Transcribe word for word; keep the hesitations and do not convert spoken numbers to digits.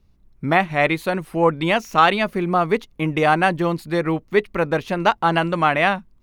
ਮੈਂ Harrison Ford ਦੀਆਂ ਸਾਰੀਆਂ ਫ਼ਿਲਮਾਂ ਵਿੱਚ ਇੰਡੀਆਨਾ ਜੋਨਸ ਦੇ ਰੂਪ ਵਿੱਚ ਪ੍ਰਦਰਸ਼ਨ ਦਾ ਆਨੰਦ ਮਾਣਿਆ।